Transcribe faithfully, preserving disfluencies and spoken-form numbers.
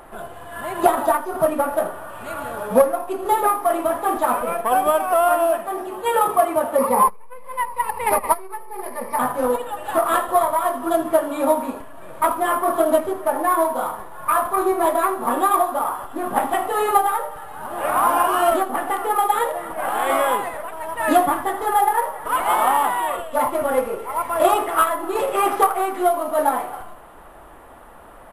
क्या चाहते परिवर्तन? वो लोग कितने लोग परिवर्तन चाहते हैं? परिवर्तन कितने लोग परिवर्तन चाहते हैं? तो परिवर्तन अगर चाहते हो तो आपको आवाज बुलंद करनी होगी, अपने आप को संगठित करना होगा, आपको ये मैदान भरना होगा। ये भर सकते हो ये मैदान? ये भर सकते मैदान? ये भर सकते मैदान? कैसे बढ़ेंगे? एक आदमी एक सौ एक लोगों को लाए,